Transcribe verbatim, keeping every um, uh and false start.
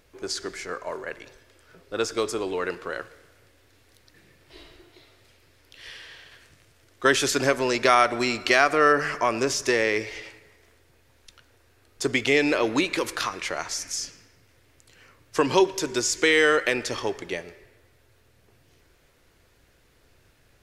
this scripture already. Let us go to the Lord in prayer. Gracious and heavenly God, we gather on this day to begin a week of contrasts, from hope to despair and to hope again.